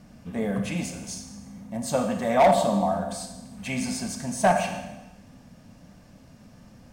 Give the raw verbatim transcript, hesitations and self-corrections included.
bear Jesus. And so the day also marks Jesus' conception.